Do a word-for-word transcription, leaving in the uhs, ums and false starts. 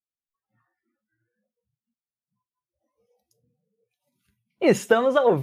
Estamos ao